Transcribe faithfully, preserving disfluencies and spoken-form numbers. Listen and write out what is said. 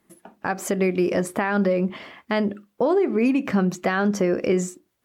absolutely astounding. And all it really comes down to is